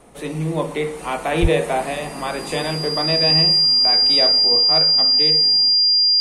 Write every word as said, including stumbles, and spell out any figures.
से new update आता ही रहता है। हमारे चैनल पे बने रहें ताकि आपको हर अपडेट